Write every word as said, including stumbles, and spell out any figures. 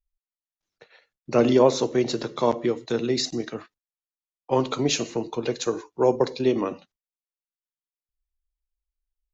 Dali also painted a copy of the Lacemaker on commission from collector Robert Lehman.